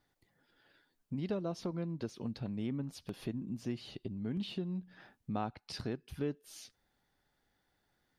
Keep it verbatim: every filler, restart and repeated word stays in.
Niederlassungen des Unternehmens befinden sich in München, Marktredwitz,